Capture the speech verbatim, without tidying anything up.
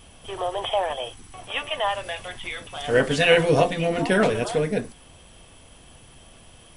You momentarily. You can add a member to your plan. A representative will help you momentarily. That's really good.